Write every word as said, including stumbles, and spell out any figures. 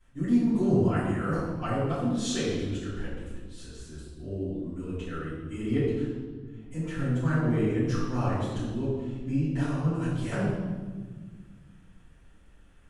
You needn't go, my dear. I have nothing to say to Mister Pedgift, says this old military idiot, and turns my way and tries to look me down again.